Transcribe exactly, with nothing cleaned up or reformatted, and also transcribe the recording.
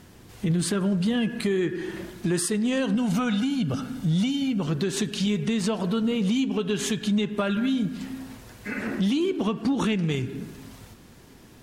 Et nous savons bien que le Seigneur nous veut libres, libres de ce qui est désordonné, libres de ce qui n'est pas lui, libres pour aimer.